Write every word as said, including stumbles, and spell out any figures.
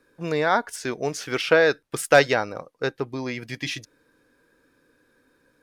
акции он совершает постоянно. Это было и в две тысячи